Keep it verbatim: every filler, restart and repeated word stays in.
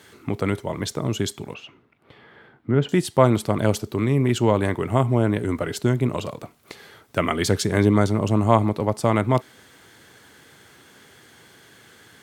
mutta nyt valmista on siis tulossa. Myös Witch-painosta on ehostettu niin visuaalien kuin hahmojen ja ympäristöjenkin osalta. Tämän lisäksi ensimmäisen osan hahmot ovat saaneet mat-